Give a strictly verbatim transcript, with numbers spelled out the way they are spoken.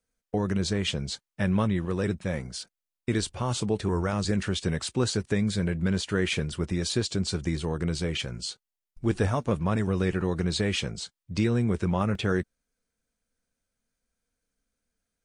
organizations, and money-related things. It is possible to arouse interest in explicit things and administrations with the assistance of these organizations. With the help of money-related organizations, dealing with the monetary